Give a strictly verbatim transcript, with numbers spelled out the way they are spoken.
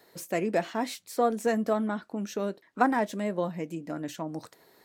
مستری به هشت سال زندان محکوم شد و نجمه واحدی دانش آموخت.